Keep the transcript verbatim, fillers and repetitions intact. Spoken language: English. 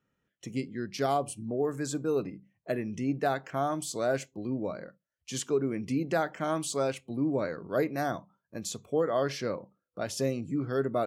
to get your jobs more visibility at Indeed.com slash Blue Wire. Just go to Indeed.com slash Blue Wire right now and support our show by saying you heard about